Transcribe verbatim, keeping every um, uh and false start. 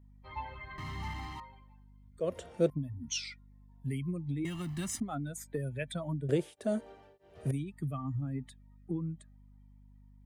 Gott wird Mensch. Leben und Lehre des Mannes, der Retter und Richter, Weg, Wahrheit und